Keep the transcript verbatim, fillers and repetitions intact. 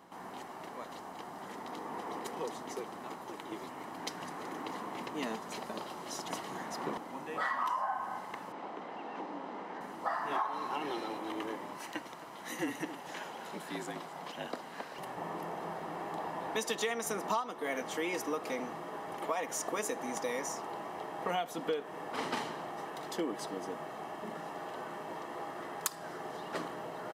What? Oh, it's like not quite even. Yeah, it's like that. It's just it's good. One day. Yeah, I don't, I don't know that one either. Confusing. Yeah. Mister Jameson's pomegranate tree is looking quite exquisite these days. Perhaps a bit too exquisite.